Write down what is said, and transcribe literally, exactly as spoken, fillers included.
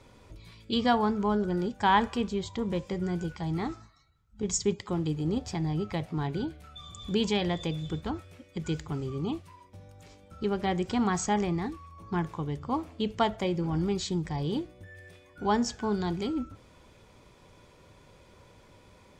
ಈಗ ಒಂದು ಬೌಲ್ನಲ್ಲಿ ಕಾಲು ಕೆ ಜಿಯಷ್ಟು ಬೆಟ್ಟದ ನೆಲ್ಲಿಕಾಯಿನ ಬಿಡಿಸ್ಬಿಟ್ಕೊಂಡಿದ್ದೀನಿ. ಚೆನ್ನಾಗಿ ಕಟ್ ಮಾಡಿ ಬೀಜ ಎಲ್ಲ ತೆಗೆದ್ಬಿಟ್ಟು ಎತ್ತಿಟ್ಕೊಂಡಿದ್ದೀನಿ. ಇವಾಗ ಅದಕ್ಕೆ ಮಸಾಲೆನ ಮಾಡ್ಕೋಬೇಕು. ಇಪ್ಪತ್ತೈದು ಒಣಮೆಣಸಿನ್ಕಾಯಿ, ಒಂದು ಸ್ಪೂನಲ್ಲಿ